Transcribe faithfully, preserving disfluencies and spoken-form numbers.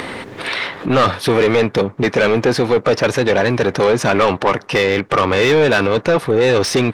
No, sufrimiento. Literalmente eso fue para echarse a llorar entre todo el salón, porque el promedio de la nota fue de dos punto cinco.